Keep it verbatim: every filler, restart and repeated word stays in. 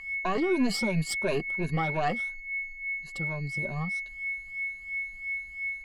"Are you in the same scrape with my wife?" Mister Romsey asked.